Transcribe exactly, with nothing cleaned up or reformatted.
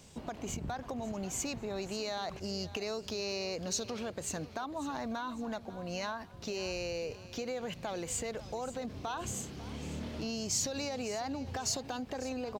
Participar como municipio hoy día, y creo que nosotros representamos además una comunidad que quiere restablecer orden, paz y solidaridad en un caso tan terrible